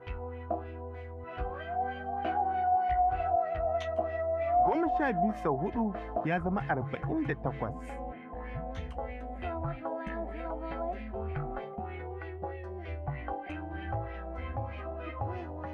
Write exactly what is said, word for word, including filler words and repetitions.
Goma sha biyu sau hudu ya zama arba'in da takwas.